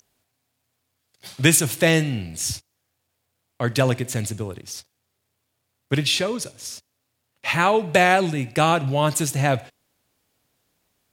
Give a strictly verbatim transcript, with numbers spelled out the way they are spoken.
This offends our delicate sensibilities. But it shows us how badly God wants us to have